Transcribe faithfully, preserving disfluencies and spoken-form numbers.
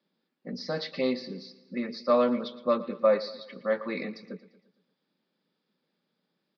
In such cases, the installer must plug devices directly into the